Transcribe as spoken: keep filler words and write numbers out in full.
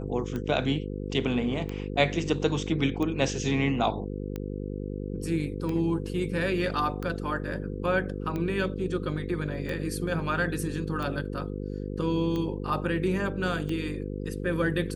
और उस पर अभी टेबल नहीं है, एटलीस्ट जब तक उसकी बिल्कुल नेसेसरी नीड ना हो। जी, तो ठीक है, ये आपका थॉट है, बट हमने अपनी जो कमेटी बनाई है इसमें हमारा डिसीजन थोड़ा अलग था। तो आप रेडी हैं अपना ये इस पे वर्डिक्ट